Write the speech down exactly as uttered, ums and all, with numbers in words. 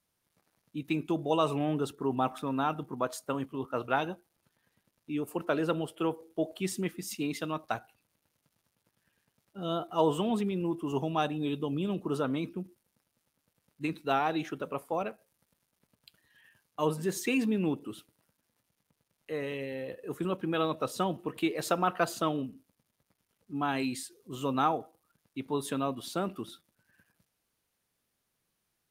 e tentou bolas longas para o Marcos Leonardo, para o Batistão e para o Lucas Braga, e o Fortaleza mostrou pouquíssima eficiência no ataque. Uh, aos onze minutos, o Romarinho ele domina um cruzamento dentro da área e chuta para fora. Aos dezesseis minutos, é, eu fiz uma primeira anotação, porque essa marcação mais zonal e posicional do Santos